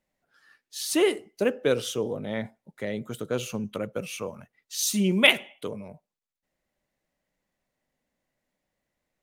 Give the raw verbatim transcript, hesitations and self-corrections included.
Se tre persone, ok, in questo caso sono tre persone, si mettono